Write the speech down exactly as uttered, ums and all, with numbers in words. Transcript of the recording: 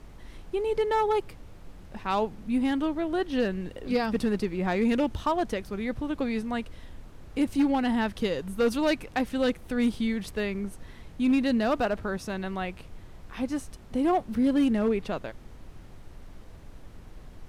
You need to know, like, how you handle religion yeah. between the two of you, how you handle politics, what are your political views, and, like, if you want to have kids. Those are, like, I feel like three huge things you need to know about a person, and, like, I just, they don't really know each other.